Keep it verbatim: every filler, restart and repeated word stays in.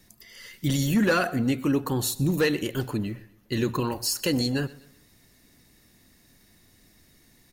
Il y eut là une éloquence nouvelle et inconnue, l'éloquence canine.